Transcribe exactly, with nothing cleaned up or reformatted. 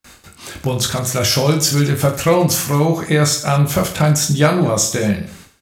Bundeskanzler Scholz will den Vertrauensvorbehalt erst am fünfzehnten Januar stellen.